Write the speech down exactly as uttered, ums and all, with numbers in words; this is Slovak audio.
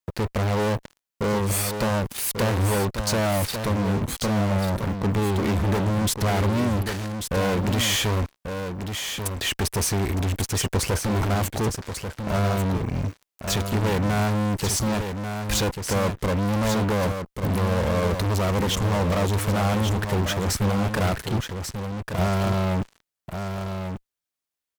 to právě v, ta, v té hloubce a v tom, v tom jakoby i hudebním stvárnění, když, když, když byste si, když byste si poslechli nahrávku um, třetího jednání těsně před proměnou do, do toho závěrečného obrazu finálního, který už je vlastně velmi krátký,